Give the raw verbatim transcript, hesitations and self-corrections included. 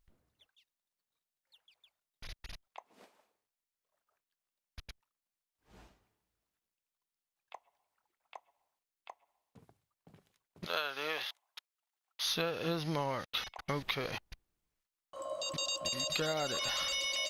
That is set as marked. Okay. You got it.